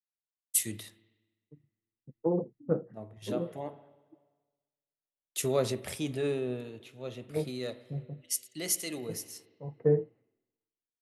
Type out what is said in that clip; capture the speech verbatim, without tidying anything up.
Sud. Donc, Japon. Tu vois, j'ai pris deux. Tu vois, j'ai pris euh, l'Est l'Est et l'Ouest. Ok.